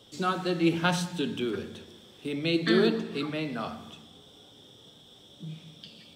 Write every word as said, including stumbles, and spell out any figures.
It's not that he has to do it. He may do it, he may not.